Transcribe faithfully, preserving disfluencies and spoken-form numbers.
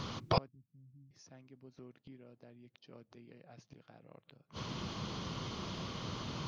پادگیری سنگ بزرگی را در یک جادهی اصلی قرار داد.